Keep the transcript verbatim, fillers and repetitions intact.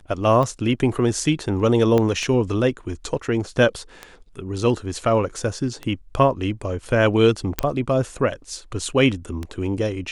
At last, leaping from his seat and running along the shore of the lake with tottering steps, the result of his foul excesses, he partly by fair words and partly by threats persuaded them to engage.